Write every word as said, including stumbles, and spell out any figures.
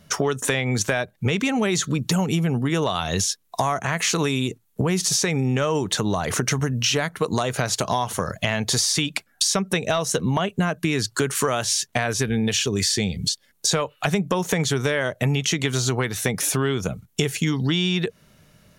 toward things that maybe in ways we don't even realize are actually ways to say no to life or to reject what life has to offer and to seek something else that might not be as good for us as it initially seems. So I think both things are there, and Nietzsche gives us a way to think through them. If you read